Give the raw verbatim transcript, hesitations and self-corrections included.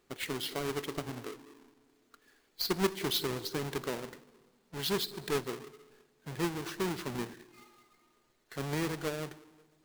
but shows favour to the humble. Submit yourselves then to God. Resist the devil, and he will flee from you. Come near to God,